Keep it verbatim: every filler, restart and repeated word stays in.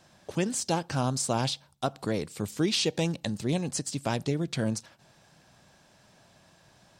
Quince.com slash upgrade for free shipping and three sixty-five day returns.